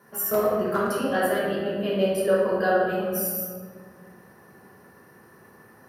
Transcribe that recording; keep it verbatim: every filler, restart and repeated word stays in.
So the county has an independent local government.